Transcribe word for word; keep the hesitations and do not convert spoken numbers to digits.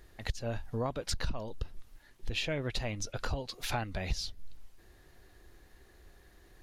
Actor Robert Culp, the show retains a cult fan base.